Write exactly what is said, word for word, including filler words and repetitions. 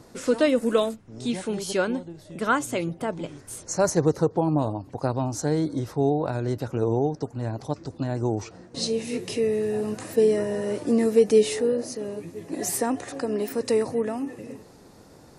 Fauteuil roulant qui fonctionne grâce à une tablette. Ça, c'est votre point mort. Pour avancer, il faut aller vers le haut, tourner à droite, tourner à gauche. J'ai vu qu'on pouvait euh, innover des choses euh, simples comme les fauteuils roulants.